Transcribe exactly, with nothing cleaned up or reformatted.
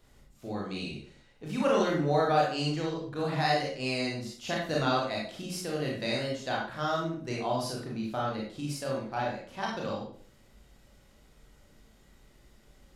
for me. If you want to learn more about Angel, go ahead and check them out at keystone advantage dot com. They also can be found at Keystone Private Capital